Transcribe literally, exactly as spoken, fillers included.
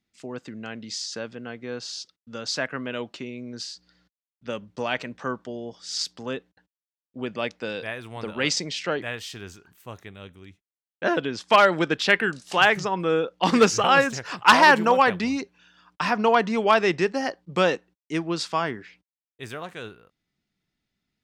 ninety-four through ninety-seven, I guess. The Sacramento Kings, the black and purple split with like the that is one the racing uh, stripe. That shit is fucking ugly. That is fire with the checkered flags on the on the sides. I had no idea. I have no idea why they did that, but it was fire. Is there like a